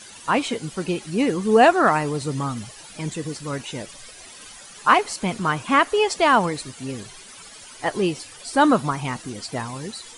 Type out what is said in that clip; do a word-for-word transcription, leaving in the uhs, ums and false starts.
I shouldn't forget you, whoever I was among, answered his lordship. I've spent my happiest hours with you. At least, some of my happiest hours.